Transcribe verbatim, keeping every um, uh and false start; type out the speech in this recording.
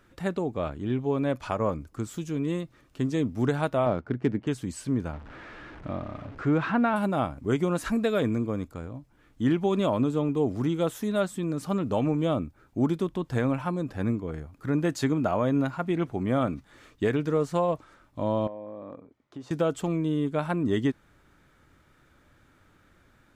태도가, 일본의 발언, 그 수준이 굉장히 무례하다 그렇게 느낄 수 있습니다. 어, 그 하나하나 외교는 상대가 있는 거니까요. 일본이 어느 정도 우리가 수인할 수 있는 선을 넘으면 우리도 또 대응을 하면 되는 거예요. 그런데 지금 나와 있는 합의를 보면 예를 들어서 어, 기시다 총리가 한 얘기